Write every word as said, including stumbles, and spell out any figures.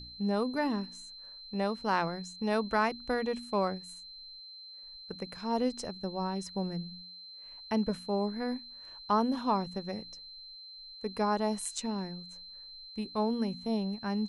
No grass, no flowers, no bright birded forest, but the cottage of the wise woman, and before her, on the hearth of it, the goddess child, the only thing unchanged.